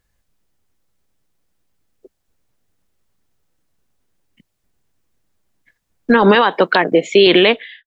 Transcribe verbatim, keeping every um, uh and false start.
No me va a tocar decirle,